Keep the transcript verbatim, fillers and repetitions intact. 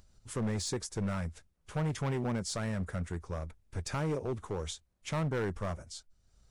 From May sixth to ninth, twenty twenty-one at Siam Country Club, Pattaya Old Course, Chonburi Province.